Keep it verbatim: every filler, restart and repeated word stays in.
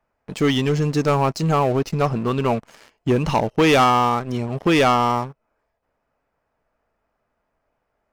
就是研究生阶段的话，经常我会听到很多那种研讨会啊、年会啊。